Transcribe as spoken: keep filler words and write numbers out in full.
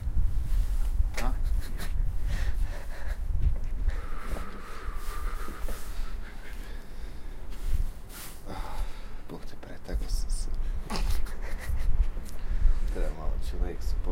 हाँ? Bog te pretekao sam se. Treba malo ću lek se